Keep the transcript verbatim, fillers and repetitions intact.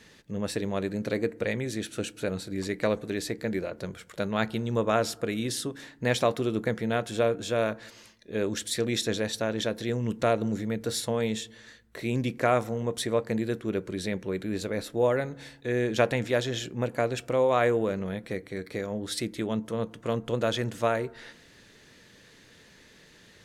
numa cerimónia de entrega de prémios, e as pessoas puseram-se a dizer que ela poderia ser candidata. Mas, portanto, não há aqui nenhuma base para isso. Nesta altura do campeonato, já, já uh, os especialistas desta área já teriam notado movimentações que indicavam uma possível candidatura. Por exemplo, a Elizabeth Warren uh, já tem viagens marcadas para o Iowa, não é? Que, que, que é o sítio onde, para onde toda a gente vai.